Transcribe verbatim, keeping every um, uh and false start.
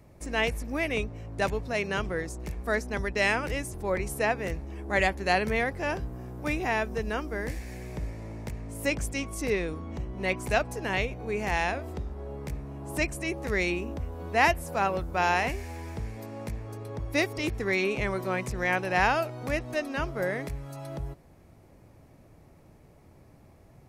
Tonight's winning double play numbers. First number down is forty-seven. Right after that, America, we have the number sixty-two. Next up tonight, we have sixty-three. That's followed by fifty-three, and we're going to round it out with the number